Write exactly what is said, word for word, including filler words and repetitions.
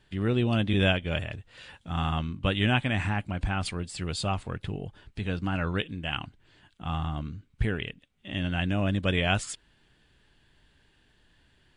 If you really want to do that, go ahead. Um, but you're not going to hack my passwords through a software tool because mine are written down, um, period. And I know anybody asks,